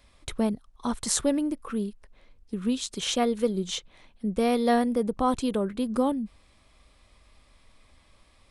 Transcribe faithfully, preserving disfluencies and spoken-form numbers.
when, after swimming the creek, they reached the Shell village and there learned that the party had already gone.